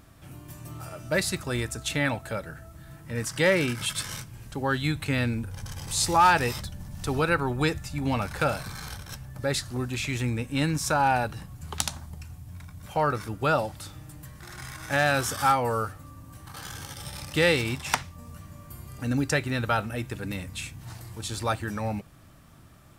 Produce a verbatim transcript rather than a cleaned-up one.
Uh, basically, it's a channel cutter, and it's gauged to where you can slide it to whatever width you want to cut. Basically, we're just using the inside part of the welt as our gauge, and then we take it in about an eighth of an inch, which is like your normal.